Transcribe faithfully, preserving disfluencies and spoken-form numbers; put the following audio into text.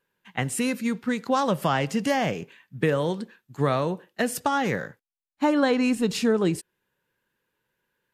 and see if you pre-qualify today. Build, grow, aspire. Hey ladies, it's Shirley.